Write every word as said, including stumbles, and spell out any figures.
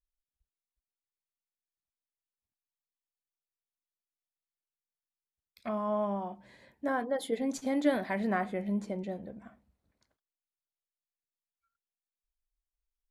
哦，那那学生签证还是拿学生签证对吧？